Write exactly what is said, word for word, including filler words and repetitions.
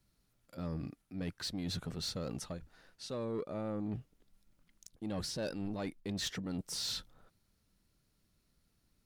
um, makes music of a certain type. So, um, you know, certain like instruments